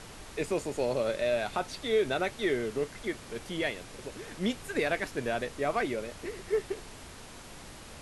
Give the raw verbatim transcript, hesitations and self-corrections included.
え、そうそうそう、えー、はちきゅう、ななきゅう、ろくきゅうって ティーアイ なんだよ。そう。みっつでやらかしてんだよ、あれ。やばいよね。